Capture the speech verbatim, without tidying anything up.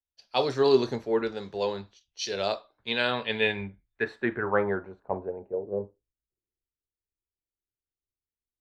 I was really looking forward to them blowing shit up, you know, and then this stupid ringer just comes in and kills them.